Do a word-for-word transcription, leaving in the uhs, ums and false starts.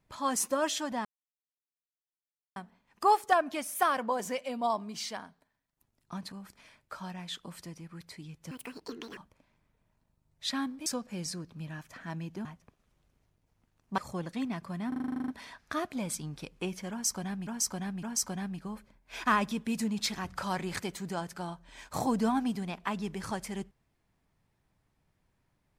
پاسدار شدم. گفتم که سرباز امام میشم. آنت گفت کارش افتاده بود توی دادگاه. شنبه صبح زود میرفت همدان. با خلقی نکنم قبل از اینکه اعتراض کنم میراز کنم میراز کنم میگفت اگه بدونی چقدر کار ریخته تو دادگاه، خدا میدونه اگه به خاطر